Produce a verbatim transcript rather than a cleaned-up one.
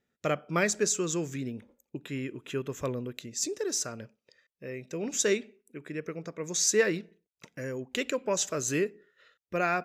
para mais pessoas ouvirem o que, o que eu tô falando aqui. Se interessar, né? É, então, eu não sei. Eu queria perguntar para você aí, é, o que que eu posso fazer para